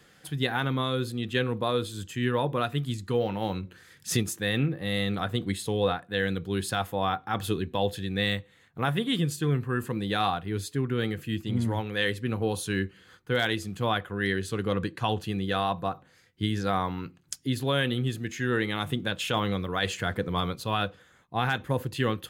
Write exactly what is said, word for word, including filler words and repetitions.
with your Animos and your General Bows as a two-year-old, but I think he's gone on since then, and I think we saw that there in the Blue Sapphire, absolutely bolted in there. And I think he can still improve from the yard. He was still doing a few things mm. wrong there. He's been a horse who, throughout his entire career, he's sort of got a bit colty in the yard, but he's um he's learning, he's maturing, and I think that's showing on the racetrack at the moment. So I, I had Profiteer on